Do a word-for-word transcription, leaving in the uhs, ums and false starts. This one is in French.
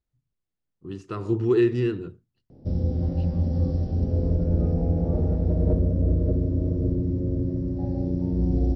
Oui, c'est un robot alien.